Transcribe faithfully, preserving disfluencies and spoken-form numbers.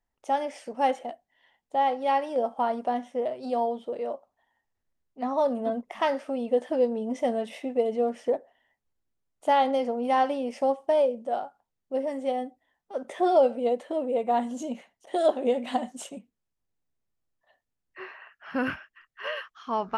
将近十块钱，在意大利的话一般是一欧左右。然后你能看出一个特别明显的区别，就是在那种意大利收费的卫生间，呃，特别特别干净，特别干净。好吧。